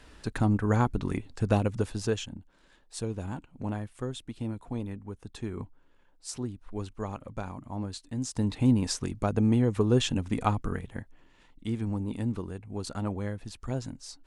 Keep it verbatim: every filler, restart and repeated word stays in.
succumbed rapidly to that of the physician, so that, when I first became acquainted with the two, sleep was brought about almost instantaneously by the mere volition of the operator, even when the invalid was unaware of his presence.